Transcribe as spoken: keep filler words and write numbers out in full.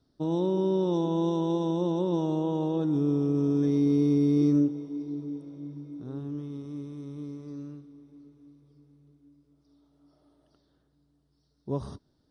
الضالين آمين.